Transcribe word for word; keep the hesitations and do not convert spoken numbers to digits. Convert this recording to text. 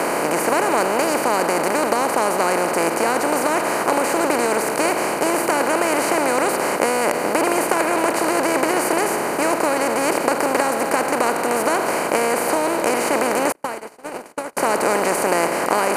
bilgisi var ama ne ifade ediliyor? Daha fazla ayrıntıya ihtiyacımız var. Ama şunu biliyoruz ki Instagram'a erişemiyoruz. Ee, benim Instagram'ım açılıyor diyebilirsiniz. Yok öyle değil. Bakın biraz dikkatli baktığınızda e, son erişebildiğiniz paylaşımın üç dört saat öncesine ait